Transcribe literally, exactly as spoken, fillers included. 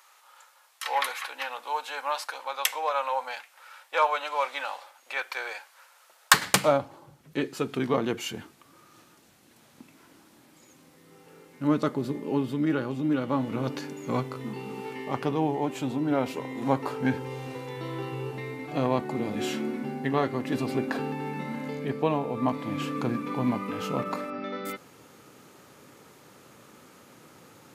Ovdje što njeno dođe, Mraska, valjda odgovara na ovome. Ja, ovo je njegov original, G T V. Evo, e, sad to izgleda ljepše. Nemoj tako odzoomiraj, odzoomiraj vam vrati, ovako. A kad ovo očno zoomiraš, ovako, vidi. Evo ovako radiš. I gledaj kao čisto slika. I ponovo odmakneš, kad odmakneš ovako.